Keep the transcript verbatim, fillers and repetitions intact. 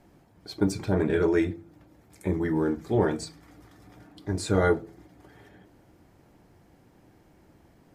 spent some time in Italy, and we were in Florence, and so I